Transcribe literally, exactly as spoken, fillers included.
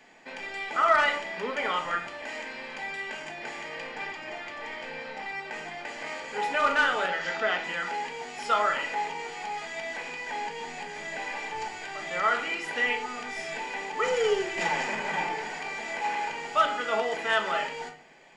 Alright, moving onward. There's no Annihilator to crack here. Sorry. But there are these things. Whee! Fun for the whole family.